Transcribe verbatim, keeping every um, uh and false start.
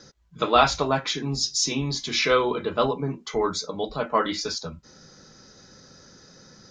The last elections seems to show a development towards a multi-party system.